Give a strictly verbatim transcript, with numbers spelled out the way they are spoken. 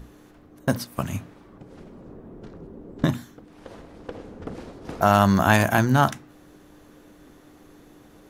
That's funny. um, I, I'm not...